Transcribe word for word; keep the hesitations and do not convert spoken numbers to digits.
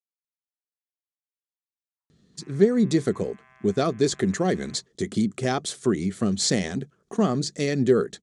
It's very difficult, without this contrivance, to keep caps free from sand, crumbs, and dirt.